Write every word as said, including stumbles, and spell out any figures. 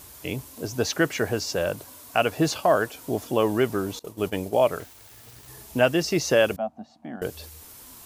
As the scripture has said, out of his heart will flow rivers of living water. Now this he said about the Spirit,